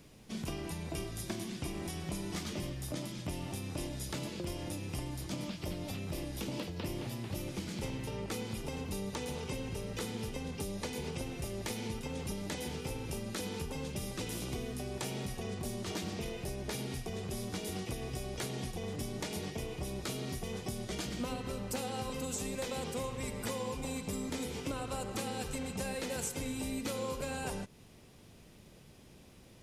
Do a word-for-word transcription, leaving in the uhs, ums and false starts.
スピードが